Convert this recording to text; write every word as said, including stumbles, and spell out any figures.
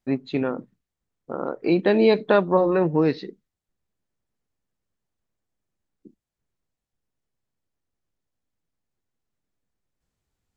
দিচ্ছি না। আহ, এইটা নিয়ে একটা প্রবলেম হয়েছে।